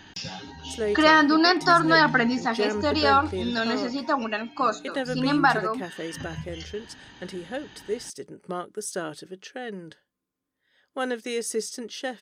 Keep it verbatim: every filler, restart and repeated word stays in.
Creando un entorno de aprendizaje exterior no necesita un gran costo. Sin embargo,